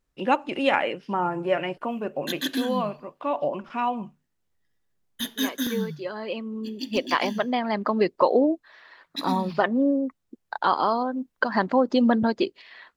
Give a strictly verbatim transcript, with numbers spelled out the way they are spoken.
Gấp dữ vậy mà dạo này công việc ổn định chưa? Rồi có ổn không? Dạ chưa chị ơi, em hiện tại em vẫn đang làm công việc cũ, ờ, vẫn ở co- thành phố Hồ Chí Minh thôi chị.